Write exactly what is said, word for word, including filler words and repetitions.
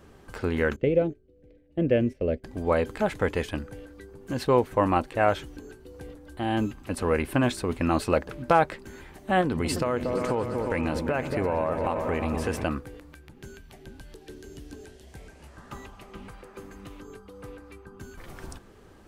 clear data, and then select wipe cache partition. This will format cache, and it's already finished, so we can now select back and restart to bring us back to our operating system.